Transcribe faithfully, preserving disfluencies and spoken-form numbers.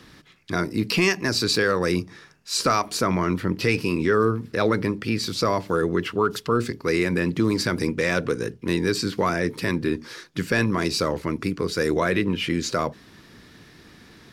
Now, you can't necessarily stop someone from taking your elegant piece of software, which works perfectly, and then doing something bad with it. I mean, this is why I tend to defend myself when people say, why didn't you stop